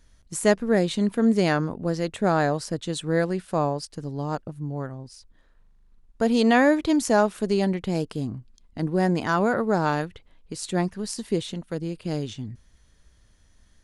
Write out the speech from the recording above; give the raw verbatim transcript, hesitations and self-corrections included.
The separation from them was a trial such as rarely falls to the lot of mortals. But he nerved himself for the undertaking, and when the hour arrived, his strength was sufficient for the occasion.